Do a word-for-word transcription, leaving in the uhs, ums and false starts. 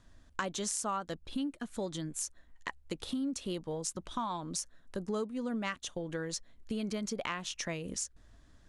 I just saw the pink effulgence, the cane tables, the palms, the globular match holders, the indented ashtrays.